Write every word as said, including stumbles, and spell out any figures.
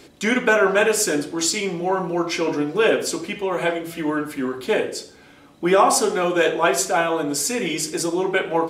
Due to better medicines, we're seeing more and more children live, so people are having fewer and fewer kids. We also know that lifestyle in the cities is a little bit more